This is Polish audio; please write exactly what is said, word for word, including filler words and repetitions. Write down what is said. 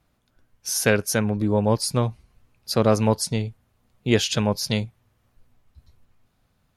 "Serce mu biło mocno, coraz mocniej, jeszcze mocniej."